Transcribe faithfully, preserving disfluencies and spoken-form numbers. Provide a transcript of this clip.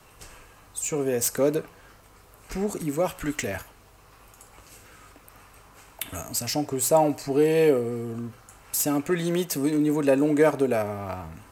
sur V S Code pour y voir plus clair. Voilà, en sachant que ça, on pourrait... Euh, c'est un peu limite au niveau de la longueur de la,